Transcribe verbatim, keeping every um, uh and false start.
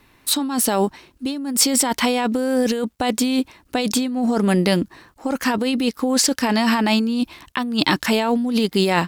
समाजाव बे मोनसे जाथायाबो रोबबादि बायदि महर मोनदों। हरखाबै बेखौ सोखानो हानायनि आंनि आखायाव मुलि गैया।